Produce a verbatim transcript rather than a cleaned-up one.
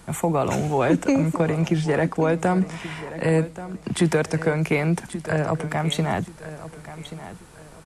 A fogalom volt, amikor én kisgyerek voltam. Csütörtökönként apukám csinált